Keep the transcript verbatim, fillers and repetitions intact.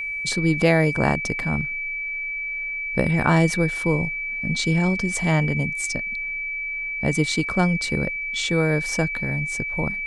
She'll be very glad to come." But her eyes were full, and she held his hand an instant, as if she clung to it, sure of succor and support.